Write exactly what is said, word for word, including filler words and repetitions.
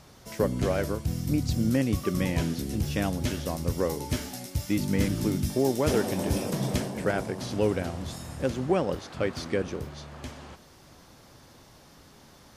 Truck driver meets many demands and challenges on the road. These may include poor weather conditions, traffic slowdowns, as well as tight schedules.